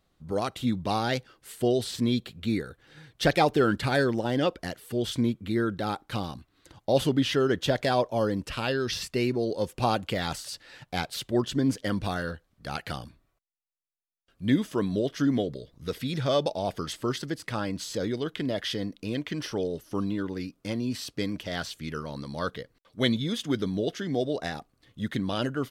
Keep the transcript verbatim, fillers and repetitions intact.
Brought to you by Full Sneak Gear. Check out their entire lineup at full sneak gear dot com. Also be sure to check out our entire stable of podcasts at sportsmans empire dot com. New from Moultrie Mobile, the Feed Hub offers first-of-its-kind cellular connection and control for nearly any spin cast feeder on the market. When used with the Moultrie Mobile app, you can monitor